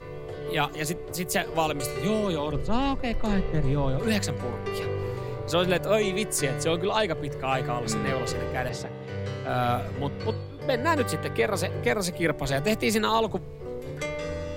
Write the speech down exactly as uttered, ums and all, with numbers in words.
Ja, ja sit, sit se valmistaa, joo joo, odotetaan, okei, okay, kahdet eri, joo joo, yhdeksän purkkia. Se on silleen, että oi vitsi, että se on kyllä aika pitkä aika olla se neula siinä kädessä. Öö, mut, mut mennään nyt sitten, kerran se, kerran se kirpasee. Ja tehtiin siinä alku